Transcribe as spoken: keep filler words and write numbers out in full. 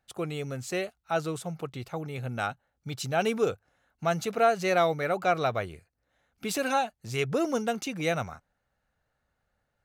इउनेस्क'नि मोनसे आजौ-सम्फथि थावनि होन्ना मिथिनानैबो मानसिफ्रा जेराव-मेराव गारलाबायो! बिसोरहा जेबो मोनदांथि गैया नामा?